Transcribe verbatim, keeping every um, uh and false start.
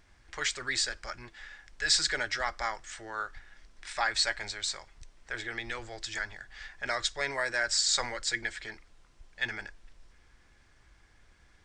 push the reset button, this is going to drop out for five seconds or so. There's going to be no voltage on here. And I'll explain why that's somewhat significant in a minute.